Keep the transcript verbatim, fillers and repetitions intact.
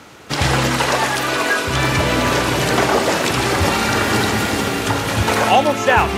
Almost out.